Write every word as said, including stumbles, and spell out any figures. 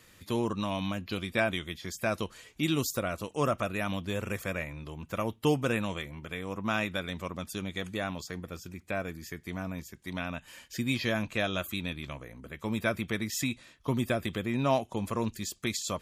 ritorno maggioritario che ci è stato illustrato. Ora parliamo del referendum. Tra ottobre e novembre, ormai dalle informazioni che abbiamo sembra slittare di settimana in settimana, si dice anche alla fine di novembre. Comitati per il sì, comitati per il no, confronti spesso